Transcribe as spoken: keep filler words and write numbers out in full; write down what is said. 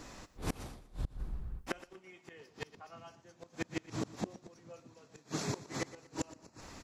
নিয়েছে যে সারা রাজ্যের মধ্যে যে দুটো পরিবারগুলো আছে